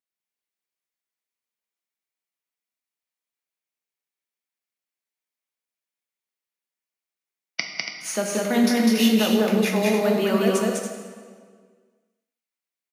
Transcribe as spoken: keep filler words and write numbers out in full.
Such a print condition that will control when the ellipsis